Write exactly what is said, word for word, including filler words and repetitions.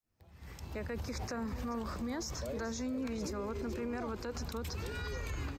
Я каких-то новых мест даже и не видела. Вот, например, вот этот вот